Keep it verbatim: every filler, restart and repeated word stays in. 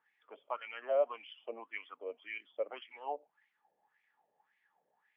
que es fan allà doncs, són útils a tots i serveix molt